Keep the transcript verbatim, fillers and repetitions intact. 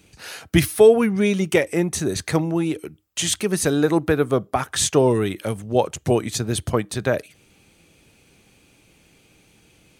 Before we really get into this, can we just give us a little bit of a backstory of what brought you to this point today?